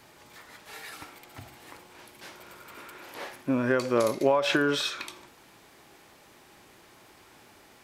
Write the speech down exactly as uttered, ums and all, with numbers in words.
And I have the washers